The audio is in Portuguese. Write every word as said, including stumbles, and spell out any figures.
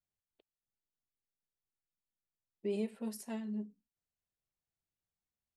bem reforçada.